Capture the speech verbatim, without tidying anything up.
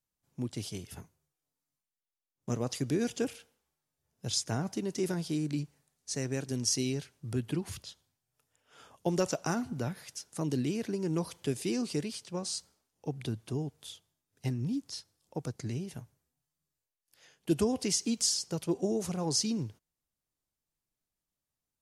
moeten geven. Maar wat gebeurt er? Er staat in het evangelie, zij werden zeer bedroefd. Omdat de aandacht van de leerlingen nog te veel gericht was op de dood en niet op het leven. De dood is iets dat we overal zien.